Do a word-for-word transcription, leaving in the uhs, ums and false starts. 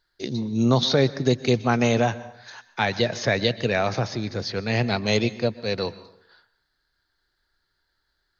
No sé de qué manera haya, se haya creado esas civilizaciones en América, pero